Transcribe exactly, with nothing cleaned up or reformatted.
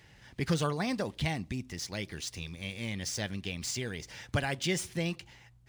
because Orlando can beat this Lakers team in, in a seven-game series. But I just think